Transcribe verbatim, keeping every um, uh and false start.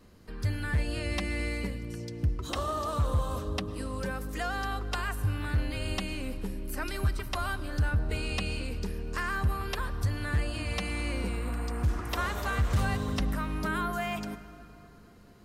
Deny it. Oh, you the flow past money. Tell me what your formula be. I will not deny it. My five boy, would you come my way?